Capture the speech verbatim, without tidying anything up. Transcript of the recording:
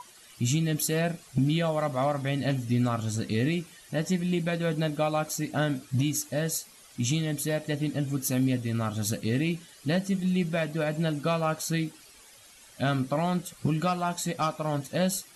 يجينا بسعر مية وربعة وربعين ألف دينار جزائري. الهاتف اللي بعدو عندنا الجالاكسي ام عشرة اس يجينا بسعر ثلاثين ألف وتسعمية دينار جزائري. الهاتف اللي بعدو عندنا الجالاكسي ام ثلاثين والجالاكسي ا ثلاثين اس